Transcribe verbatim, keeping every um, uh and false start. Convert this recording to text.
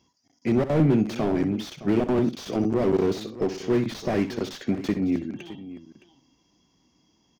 In Roman times, reliance on rowers of free status continued.